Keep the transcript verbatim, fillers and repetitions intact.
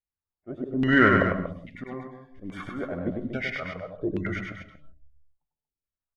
Durch ihre Mühen und Entwicklung sind sie früh ein Mitgliederstandort der Indo-Schrift.